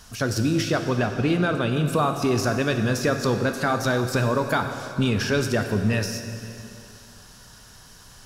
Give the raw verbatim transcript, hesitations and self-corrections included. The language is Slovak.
však zvýšia podľa priemernej inflácie za deväť mesiacov predchádzajúceho roka, nie šesť ako dnes.